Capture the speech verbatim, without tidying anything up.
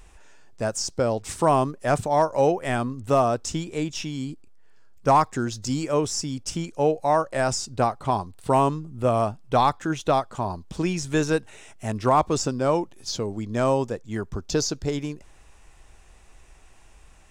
That's spelled from, F R O M, the, T H E, doctors, D O C T O R S dot com, from the doctors dot com. Please visit and drop us a note so we know that you're participating.